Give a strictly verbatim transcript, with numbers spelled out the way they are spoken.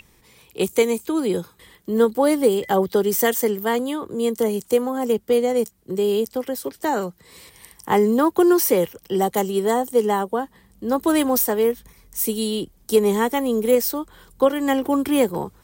Está en estudio. No puede autorizarse el baño mientras estemos a la espera de, de estos resultados. Al no conocer la calidad del agua, no podemos saber si quienes hagan ingreso corren algún riesgo.